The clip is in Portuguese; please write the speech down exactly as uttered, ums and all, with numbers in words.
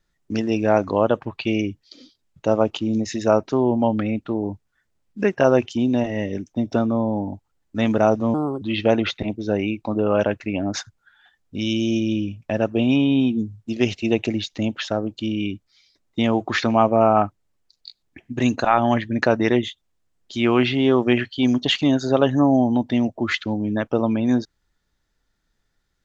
me ligar agora, porque eu tava aqui nesse exato momento, deitado aqui, né, tentando lembrar do- dos velhos tempos aí, quando eu era criança. E era bem divertido aqueles tempos, sabe, que eu costumava brincar umas brincadeiras que hoje eu vejo que muitas crianças elas não, não têm o costume, né? Pelo menos